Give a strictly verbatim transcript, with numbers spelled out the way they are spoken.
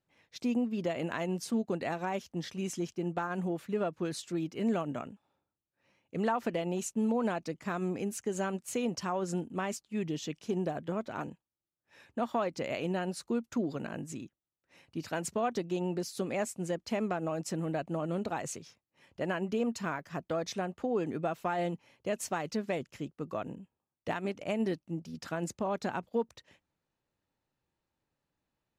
stiegen wieder in einen Zug und erreichten schließlich den Bahnhof Liverpool Street in London. Im Laufe der nächsten Monate kamen insgesamt zehntausend meist jüdische Kinder dort an. Noch heute erinnern Skulpturen an sie. Die Transporte gingen bis zum ersten September neunzehnhundertneununddreißig. Denn an dem Tag hat Deutschland Polen überfallen, der Zweite Weltkrieg begonnen. Damit endeten die Transporte abrupt.